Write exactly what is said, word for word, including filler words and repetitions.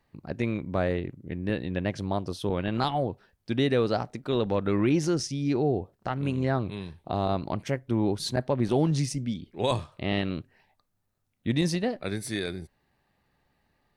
I think by in the, in the next month or so. And then now, today there was an article about the Razer C E O, Tan mm, Ming Yang, mm. um, on track to snap up his own G C B. Wow. And you didn't see that? I didn't see it. I didn't.